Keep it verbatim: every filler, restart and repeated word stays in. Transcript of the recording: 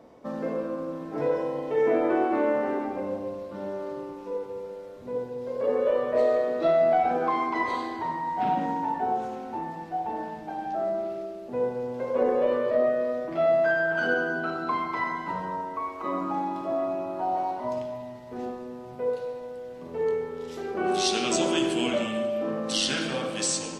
Żelazowej woli drzewa wysokie.